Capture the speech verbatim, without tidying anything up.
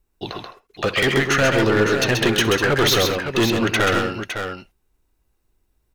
but every traveler attempting to recover some didn't return.